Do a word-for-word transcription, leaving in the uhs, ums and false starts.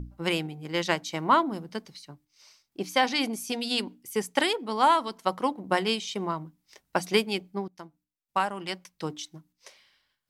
времени, лежачая мама и вот это все. И вся жизнь семьи сестры была вот вокруг болеющей мамы. Последние, ну, там, пару лет точно.